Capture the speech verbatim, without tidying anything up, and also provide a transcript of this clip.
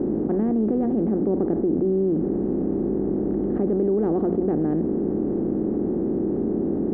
ก่อนหน้านี้ก็ยังเห็นทำตัวปกติดีใครจะไม่รู้หรอว่าเขาคิดแบบนั้น